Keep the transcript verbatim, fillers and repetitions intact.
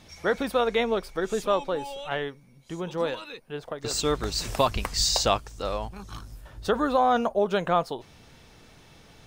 Very pleased with how the game looks. Very pleased with how it plays. I do enjoy it. It is quite good. The servers fucking suck, though. Servers on old gen consoles.